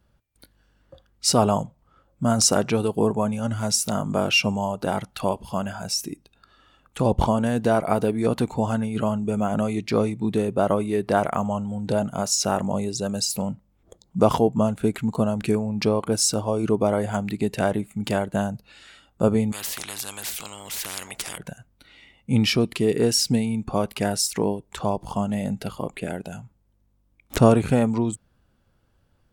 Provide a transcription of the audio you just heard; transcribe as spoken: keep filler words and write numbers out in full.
سلام، من سجاد قربانیان هستم و شما در تابخانه هستید. تابخانه در ادبیات کهن ایران به معنای جایی بوده برای در امان موندن از سرمای زمستون و خب من فکر میکنم که اونجا قصه هایی رو برای همدیگه تعریف میکردند و به این وسیله زمستون رو سر میکردند. این شد که اسم این پادکست رو تابخانه انتخاب کردم. تاریخ امروز